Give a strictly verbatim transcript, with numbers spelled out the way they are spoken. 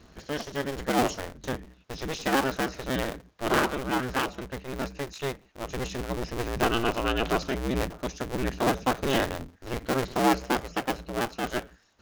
To jest dziewięć groszy. Czy rzeczywiście mamy szansę, że poradów realizacją tych inwestycji, oczywiście mogą sobie być wydane na zadania własne gminy w poszczególnych sołectwach? Nie wiem. W niektórych sołectwach jest taka sytuacja, że